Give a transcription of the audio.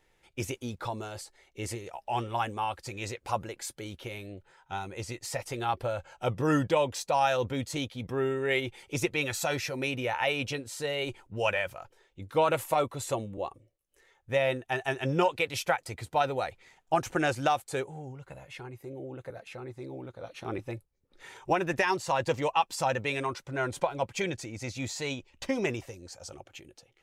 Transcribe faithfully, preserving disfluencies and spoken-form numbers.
Is it e-commerce? Is it online marketing? Is it public speaking? Um, is it setting up a, a BrewDog style boutique brewery? Is it being a social media agency? Whatever. You've got to focus on one. Then and, and, and not get distracted. Because by the way, entrepreneurs love to, oh, look at that shiny thing. Oh, look at that shiny thing. Oh, look at that shiny thing. One of the downsides of your upside of being an entrepreneur and spotting opportunities is you see too many things as an opportunity.